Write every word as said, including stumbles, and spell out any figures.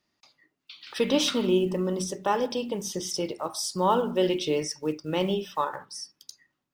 Traditionally, the municipality consisted of small villages with many farms.